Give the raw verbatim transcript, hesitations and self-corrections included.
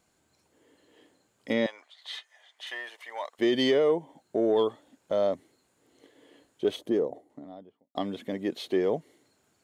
and ch choose if you want video or uh, just still. And I just, I'm just going to get still.